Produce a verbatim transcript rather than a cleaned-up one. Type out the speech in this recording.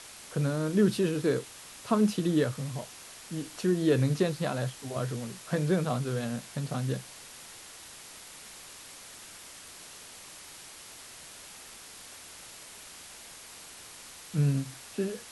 可能六七十岁，他们体力也很好，也就也能坚持下来十五二十公里，很正常，这边人很常见。嗯，其实